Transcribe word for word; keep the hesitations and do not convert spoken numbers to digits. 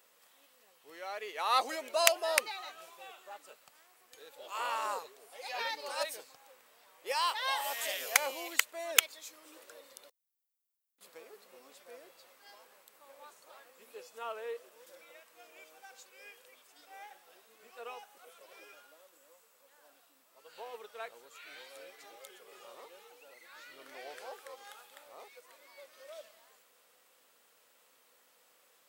Goeie Harry. Ja, goeie bal man. Ah. Ja, wat zeg je? Ja, goed gespeeld. Gespeeld, goed gespeeld. Niet te snel, hé. Niet erop. Wat de bal vertrekt. Dat was goed. Een Nova.